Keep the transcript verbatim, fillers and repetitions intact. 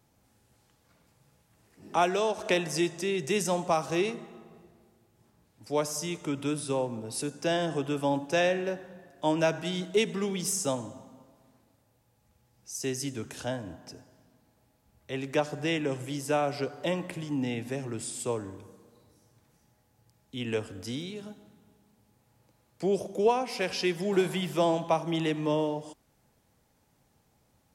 Alors qu'elles étaient désemparées, voici que deux hommes se tinrent devant elles en habits éblouissants. Saisies de crainte, elles gardaient leur visage incliné vers le sol. Ils leur dirent : « Pourquoi cherchez-vous le vivant parmi les morts ?